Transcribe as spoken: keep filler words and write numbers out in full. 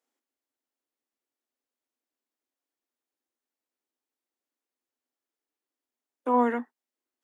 Doğru.